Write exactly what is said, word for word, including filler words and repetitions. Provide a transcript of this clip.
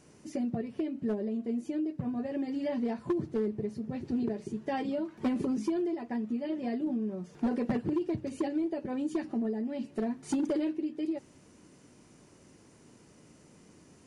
Por ejemplo, la intención de promover medidas de ajuste del presupuesto universitario en función de la cantidad de alumnos, lo que perjudica especialmente a provincias como la nuestra, sin tener criterios